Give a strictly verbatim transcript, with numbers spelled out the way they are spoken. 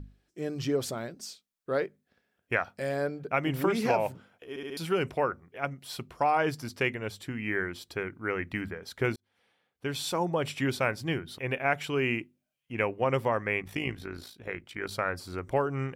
in geoscience, right? Yeah. And I mean, first of have, all, it's really important. I'm surprised it's taken us two years to really do this because there's so much geoscience news. And actually, you know, one of our main themes is, hey, geoscience is important